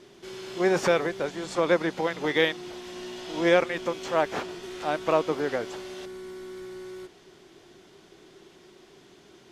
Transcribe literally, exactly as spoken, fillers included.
We deserve it. As usual, every point we gain, we earn it on track. I'm proud of you guys.